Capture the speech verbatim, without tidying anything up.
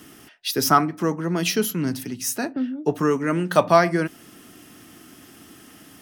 İşte sen bir programı açıyorsun Netflix'te. Hı hı. O programın kapağı görünüyor.